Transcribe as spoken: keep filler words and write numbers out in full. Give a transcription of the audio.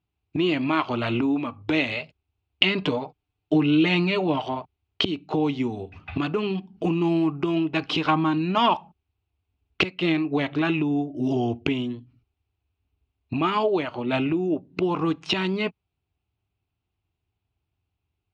ni imako lalu maber ento olenge woko ki i kor yo ma dong onongo dong dakika manok keken wek lalu o piny ma oweko lalu opoto canye